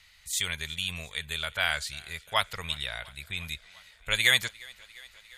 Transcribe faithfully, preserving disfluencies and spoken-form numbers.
dell'I M U e della Tasi, quattro miliardi, quindi praticamente